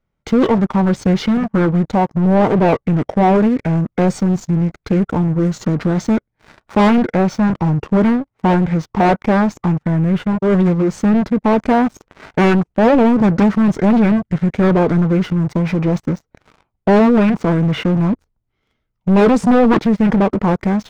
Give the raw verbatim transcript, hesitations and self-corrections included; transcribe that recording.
two of the conversation where we talk more about inequality and Ehsan's unique take on ways to address it. Find Ehsan on Twitter, find his podcast on Fair Nation, wherever you listen to podcasts, and follow the Difference Engine if you care about innovation and social justice. All links are in the show notes. Let us know what you think about the podcast.